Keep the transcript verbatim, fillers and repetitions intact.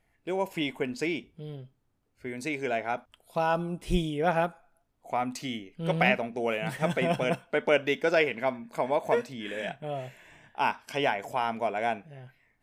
เรียกว่า frequency อืม frequency คืออะไรครับความถี่ป่ะครับความถี่ก็แปลตรงตัวเลยนะถ้าไปเปิดไปเปิดดิกก็จะเห็นคำคำว่าความถี่เลยอ่ะเอออ่ะขยายความก่อนแล้วกัน